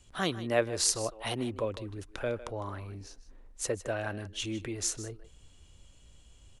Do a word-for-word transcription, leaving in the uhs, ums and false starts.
"I never saw anybody with purple eyes," said Diana dubiously.